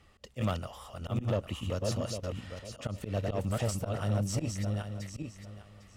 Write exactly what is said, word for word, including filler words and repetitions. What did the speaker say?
Immer noch und unglaublich überzeugt. Trump-Wähler glauben fest an einen Sieg.